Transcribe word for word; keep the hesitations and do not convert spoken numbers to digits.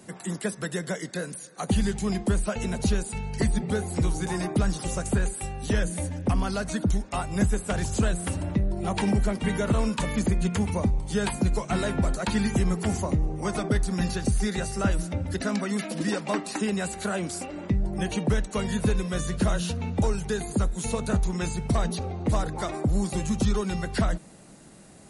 in case begega intents. Akili tu ni pesa in a chest. Easy bets ndo zilini plunge to success. Yes, I'm allergic to unnecessary stress. Nakumbuka nkipiga round tafisi kitupa. Yes, niko alive but akili imekufa. Whether bet mention serious life. Kitambo used to be about heinous crimes. Nikibet kwa ngize ni mezi cash. All days za kusota tu mezi patch. Parka, wuzo, jujiro ni mekaji.